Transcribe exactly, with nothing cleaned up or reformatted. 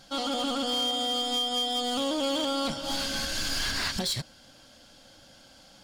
أشهد